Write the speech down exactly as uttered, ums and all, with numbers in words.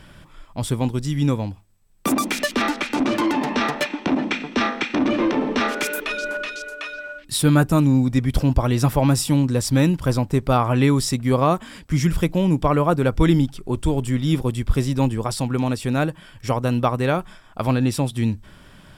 en ce vendredi huit novembre. Ce matin, nous débuterons par les informations de la semaine présentées par Léo Segura, puis Jules Frécon nous parlera de la polémique autour du livre du président du Rassemblement national, Jordan Bardella, avant la naissance d'une.